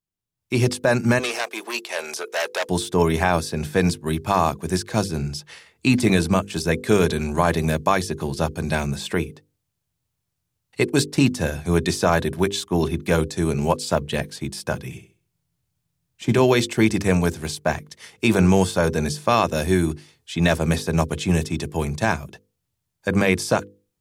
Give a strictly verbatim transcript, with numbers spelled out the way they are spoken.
He had spent many happy weekends at their double-storey house in Finsbury Park with his cousins, eating as much as they could and riding their bicycles up and down the street. It was Tita who had decided which school he'd go to and what subjects he'd study. She'd always treated him with respect, even more so than his father, who, she never missed an opportunity to point out, had made such